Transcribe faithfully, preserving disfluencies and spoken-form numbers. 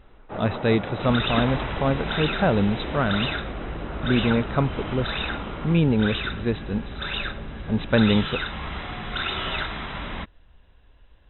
I stayed for some time at a private hotel in the Strand, leading a comfortless, meaningless existence, and spending so